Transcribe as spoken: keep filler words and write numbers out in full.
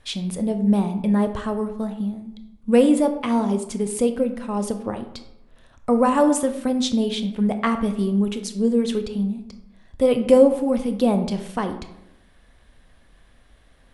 and of men in thy powerful hand. Raise up allies to the sacred cause of right. Arouse the French nation from the apathy in which its rulers retain it, that it go forth again to fight